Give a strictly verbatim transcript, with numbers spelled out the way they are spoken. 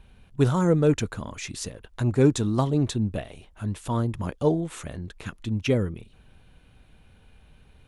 "We'll hire a motor car," she said, "and go to Lullington Bay and find my old friend Captain Jeremy."